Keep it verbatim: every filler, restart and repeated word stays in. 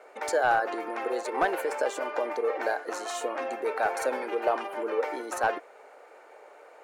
des nombreuses manifestations contre la gestion du B K Samingou Lam Ngolo et Sabi